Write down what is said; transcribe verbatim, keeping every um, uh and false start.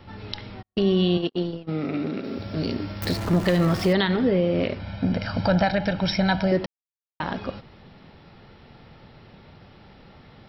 Y, y, y pues como que me emociona, ¿no? De, de cuánta repercusión ha podido tener